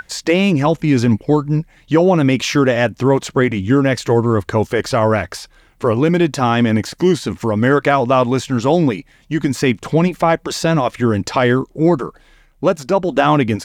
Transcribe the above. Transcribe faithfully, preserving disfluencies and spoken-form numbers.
Staying healthy is important. You'll want to make sure to add throat spray to your next order of Cofix R X. For a limited time and exclusive for America Out Loud listeners only, you can save twenty-five percent off your entire order. Let's double down against